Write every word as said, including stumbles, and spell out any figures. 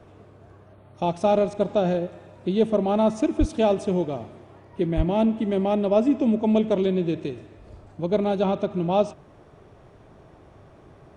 खाकसार अर्ज करता है कि ये फरमाना सिर्फ इस ख्याल से होगा कि मेहमान की मेहमान नवाजी तो मुकम्मल कर लेने देते, वगरना जहाँ तक नमाज